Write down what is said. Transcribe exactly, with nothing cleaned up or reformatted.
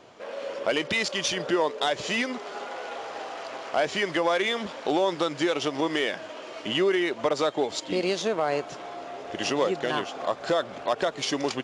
Олимпийский чемпион Афин. Афин говорим, Лондон держим в уме. Юрий Барзаковский. Переживает. Переживает, видно. Конечно. А как, а как еще может быть